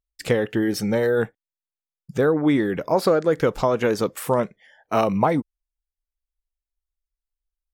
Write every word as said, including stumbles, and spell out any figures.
characters, and they're they're weird. Also, I'd like to apologize up front. Uh, my